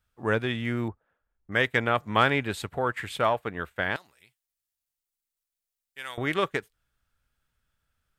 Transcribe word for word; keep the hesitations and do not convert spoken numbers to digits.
whether you make enough money to support yourself and your family. You know, we look at